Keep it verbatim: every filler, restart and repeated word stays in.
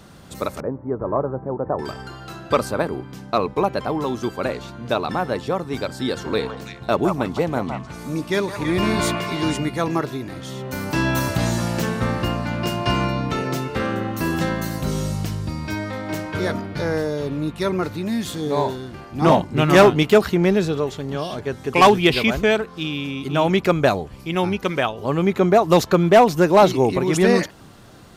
Preferències a l'hora de seure a taula. Per saber-ho, el Plat a Taula us ofereix, de la mà de Jordi García Soler, avui mengem amb Miquel Jiménez i Lluís Miquel Martínez. Aviam, Miquel Martínez... No, no, Miquel Jiménez és el senyor aquest que... Clàudia Schiffer i... I Naomi Campbell. I Naomi Campbell. La Naomi Campbell, dels Campbells de Glasgow, perquè hi havia uns...